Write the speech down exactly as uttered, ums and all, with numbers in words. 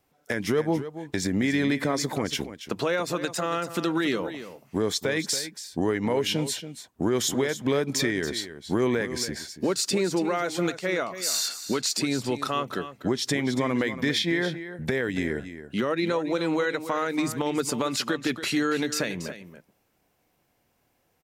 And dribble, and dribble is immediately consequential. consequential. The playoffs are the time for the real. Real stakes, real emotions, real sweat, blood, and tears, real legacies. Which teams will rise from the chaos? Which teams will conquer? Which team is going to make this year their year? You already know when and where to find these moments of unscripted, pure entertainment.